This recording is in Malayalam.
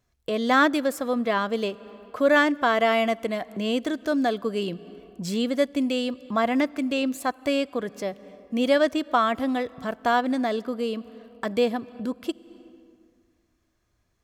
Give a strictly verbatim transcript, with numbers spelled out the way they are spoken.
എല്ലാ ദിവസവും രാവിലെ ഖുർആൻ പാരായണത്തിന് നേതൃത്വം നൽകുകയും ജീവിതത്തിന്റെയും മരണത്തിന്റെയും സത്തയെക്കുറിച്ച് നിരവധി പാഠങ്ങൾ ഭർത്താവിന് നൽകുകയും അദ്ദേഹം ദുഃഖി